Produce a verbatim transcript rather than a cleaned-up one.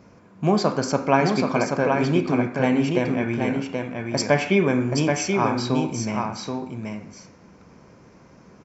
Most of the supplies Most we collected, supplies we need to replenish them, them every year, them every especially when needs are so immense. Are so immense.